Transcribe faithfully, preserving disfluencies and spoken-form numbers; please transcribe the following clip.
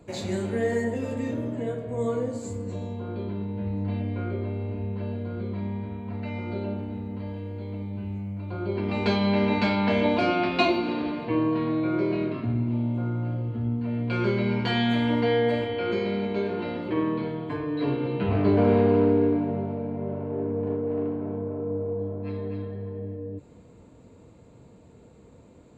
Children who do not want to sleep,